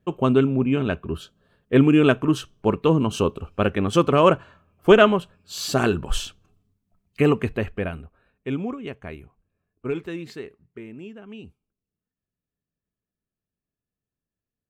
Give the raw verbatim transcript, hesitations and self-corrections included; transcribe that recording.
cuando Él murió en la cruz. Él murió en la cruz por todos nosotros, para que nosotros ahora fuéramos salvos. ¿Qué es lo que está esperando? El muro ya cayó, pero Él te dice, venid a mí.